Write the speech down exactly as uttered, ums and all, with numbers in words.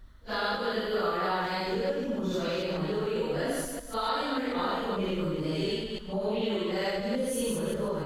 தாக்குதலுக்கு ஆளான இருபத்தி மூன்று வயது மருத்துவ யோகஸ் காயங்கள் ஆறிக்கொண்டிருக்கும் நிலையில் மோமியில் உள்ள யுஎஸ்சி மருத்துவமனை